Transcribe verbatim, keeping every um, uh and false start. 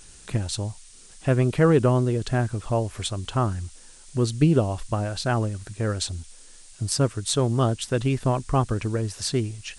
castle, having carried on the attack of Hull for some time, was beat off by a sally of the garrison, and suffered so much that he thought proper to raise the siege.